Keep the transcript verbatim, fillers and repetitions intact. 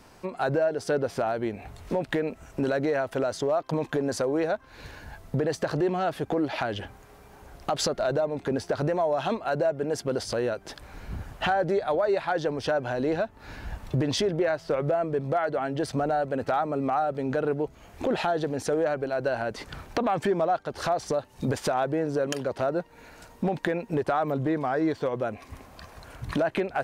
أداة لصيد الثعابين، ممكن نلاقيها في الأسواق، ممكن نسويها، بنستخدمها في كل حاجة. أبسط أداة ممكن نستخدمها وأهم أداة بالنسبة للصياد، هذه أو أي حاجة مشابهة ليها بنشيل بها الثعبان، بنبعده عن جسمنا، بنتعامل معاه، بنقربه، كل حاجة بنسويها بالأداة هذه. طبعا في ملاقط خاصة بالثعابين زي الملقط هذا ممكن نتعامل به مع أي ثعبان، لكن